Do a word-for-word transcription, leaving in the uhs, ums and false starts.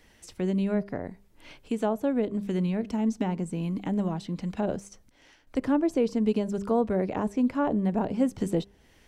for The New Yorker. He's also written for the New York Times Magazine and the Washington Post. The conversation begins with Goldberg asking Cotton about his position.